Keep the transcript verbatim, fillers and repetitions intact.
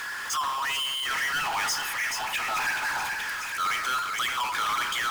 Soy horrible, lo voy a sufrir mucho, la verdad. Ahorita estoy con que ahora quiero